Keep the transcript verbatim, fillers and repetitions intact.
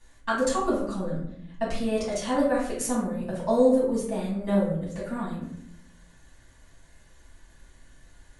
At the top of a column appeared a telegraphic summary of all that was then known of the crime.